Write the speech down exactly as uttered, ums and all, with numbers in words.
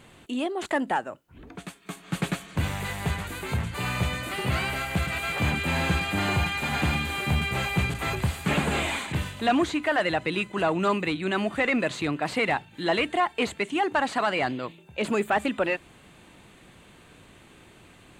Y hemos cantado. La música, la de la película Un hombre y una mujer en versión casera. La letra, especial para Sabadeando. Es muy fácil poner...